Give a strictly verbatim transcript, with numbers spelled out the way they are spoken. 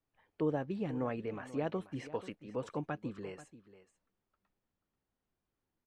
Todavía no hay demasiados dispositivos compatibles.